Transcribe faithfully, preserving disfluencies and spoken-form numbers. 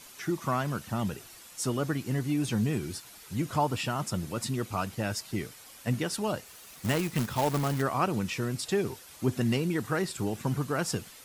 True crime or comedy, celebrity interviews or news, you call the shots on what's in your podcast queue. And guess what? Now you can call them on your auto insurance too with the Name Your Price tool from Progressive.